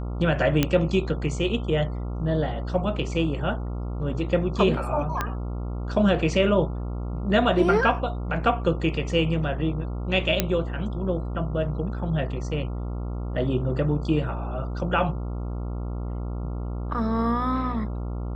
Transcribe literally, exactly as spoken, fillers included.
Nhưng mà tại vì Campuchia cực kẹt xe ít vậy anh, nên là không có kẹt xe gì hết. Người dân Campuchia Không họ hả? không hề kẹt xe luôn. Nếu mà đi Bangkok á, Bangkok cực kỳ kẹt xe, nhưng mà riêng ngay cả em vô thẳng thủ đô Phnom Penh cũng không hề kẹt xe. Tại vì người Campuchia họ không đông. À,